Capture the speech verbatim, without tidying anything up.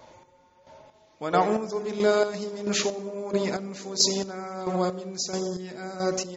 ونعوذ بالله من شرور أنفسنا ومن سيئات